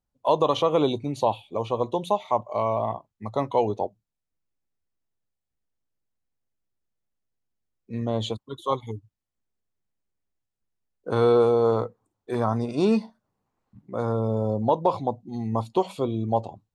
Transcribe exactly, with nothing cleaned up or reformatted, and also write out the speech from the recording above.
اقدر اشغل الاتنين صح، لو شغلتهم صح هبقى مكان قوي طبعا. ماشي، اسالك سؤال حلو. أه يعني ايه أه مطبخ مط- مفتوح في المطعم؟